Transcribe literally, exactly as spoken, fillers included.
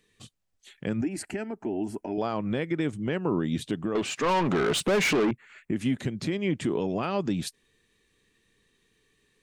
And these chemicals allow negative memories to grow stronger, especially if you continue to allow these